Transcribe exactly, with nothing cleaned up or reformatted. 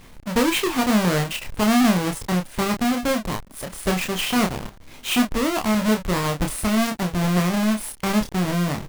Though she had emerged from the most unfathomable depths of social shadow, she bore on her brow the sign of the anonymous and even